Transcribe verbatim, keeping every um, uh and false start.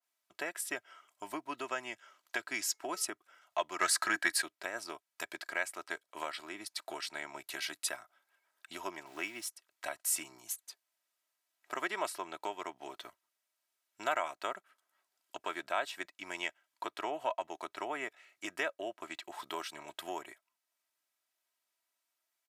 У тексті вибудовані в такий спосіб, аби розкрити цю тезу та підкреслити важливість кожної миті життя, його мінливість та цінність. Проведімо словникову роботу. Наратор – оповідач, від імені котрого або котрої іде оповідь у художньому творі.